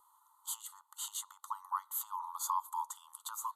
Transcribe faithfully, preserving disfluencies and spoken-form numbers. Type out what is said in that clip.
He should be, he should be playing right field on a softball team. He just looked